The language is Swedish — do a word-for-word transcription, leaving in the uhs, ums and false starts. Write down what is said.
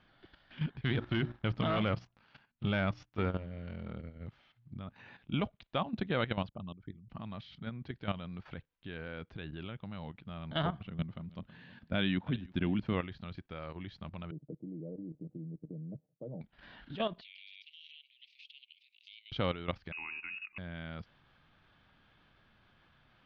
Det vet du, eftersom ja. jag har läst, läst eh, Lockdown tycker jag verkar vara en spännande film. Annars, den tyckte jag hade en fräck eh, trailer, kommer jag ihåg, när den kom tjugo femton. Det här är ju skitroligt för våra lyssnare att sitta och lyssna på när vi spekulerar i vilken film vi ska se nästa gång. Jag kör du raskare. Eh,